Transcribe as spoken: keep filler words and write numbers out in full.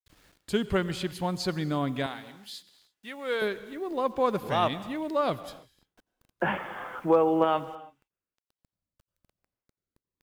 Two premierships, one seventy-nine games. You were you were loved by the fans. Loved. You were loved. Well, um,